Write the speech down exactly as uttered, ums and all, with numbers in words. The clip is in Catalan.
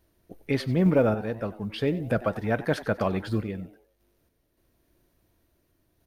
És membre de dret del Consell de Patriarques Catòlics d'Orient.